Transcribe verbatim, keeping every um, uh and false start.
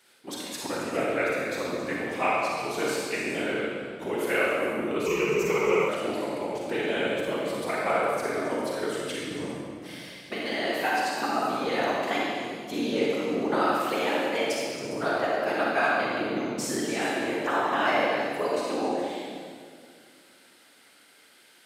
Måske skulle man være plads til sådan en demokratisk proces, inden K F R og ud og sige, at det skal være der skolekompost. Det er en historie, som sagt bare er til, at man skal have succes nu. Men øh, faktisk kommer vi omkring de kommuner, flere danske kommuner, der begynder børnene med nogle tidligere dagpleje, vuggestue.